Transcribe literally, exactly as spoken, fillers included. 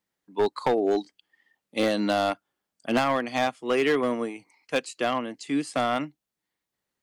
cold. And uh, an hour and a half later, when we touched down in Tucson,